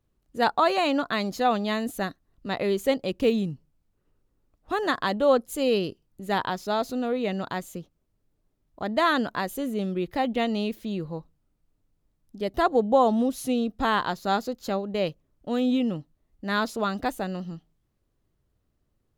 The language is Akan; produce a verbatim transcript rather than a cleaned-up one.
za ɔyɛn no ankyerɛ wo nyansa ma ɛresɛn ɛkɛyin. Hɔ na Adol tee za asoa so no reyɛ no ase. Ɔdaa no ase dze mmirika dwanee fii hɔ. Gyata bobɔɔ mu sui paa asoa so kyɛw dɛ ɔnyi no, nanso wankasa no ho.